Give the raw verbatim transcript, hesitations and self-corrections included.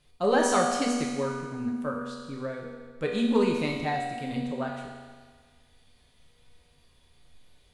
A less artistic work than the first, he wrote, but equally fantastic and intellectual.